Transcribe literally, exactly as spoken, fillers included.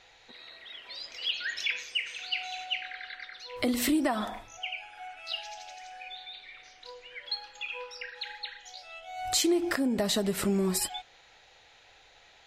Elfrida. Cine cântă așa de frumos?